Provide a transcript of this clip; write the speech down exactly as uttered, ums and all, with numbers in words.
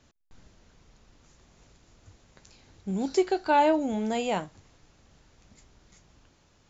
ну ты какая умная